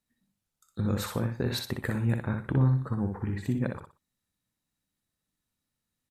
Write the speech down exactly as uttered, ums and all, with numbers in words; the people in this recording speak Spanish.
Los jueces de calle actúan como policía.